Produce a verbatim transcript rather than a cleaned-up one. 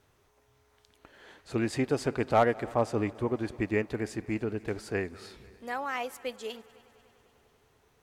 Solicita a secretária que faça a leitura do expediente recebido de terceiros. Não há expediente.